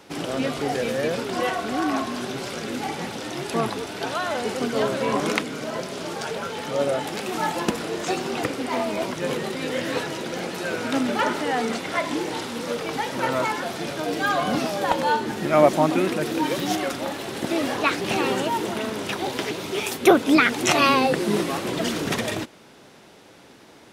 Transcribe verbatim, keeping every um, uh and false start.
Là, on va prendre toute la crème. Toute la crème. Toute la crème.